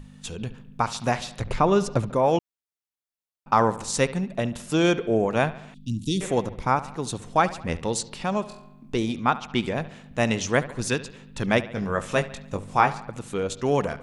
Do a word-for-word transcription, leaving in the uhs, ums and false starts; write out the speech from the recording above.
but that the colours of gold are of the second and third order, and therefore the particles of white metals cannot be much bigger than is requisite to make them reflect the white of the first order.